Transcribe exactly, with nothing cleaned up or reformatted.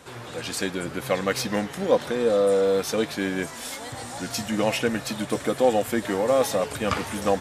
bah, j'essaye de, de faire le maximum pour. Après, euh, c'est vrai que le titre du Grand Chelem et le titre du Top quatorze ont fait que voilà, ça a pris un peu plus d'ampleur.